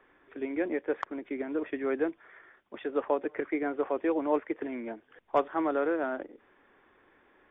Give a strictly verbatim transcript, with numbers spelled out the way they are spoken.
qilingan. Ertasi kuni kelganda o'sha joydan o'sha zahoti kirib kelgan zahoti yo'q, uni olib ketilingan. Hozir hammalari